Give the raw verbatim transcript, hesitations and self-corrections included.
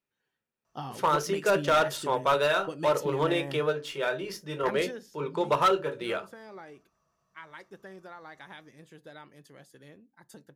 फांसी का चार्ज सौंपा गया और उन्होंने केवल छियालीस दिनों में पुल को बहाल कर दिया। I like the things that I like. I have the interests that I'm interested in. I took the